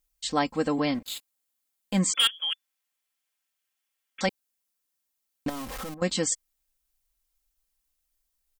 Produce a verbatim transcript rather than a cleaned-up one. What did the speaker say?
like with a winch. Instead, from which is